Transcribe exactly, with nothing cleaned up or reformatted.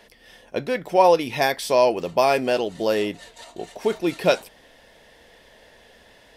A good quality hacksaw with a bimetal blade will quickly cut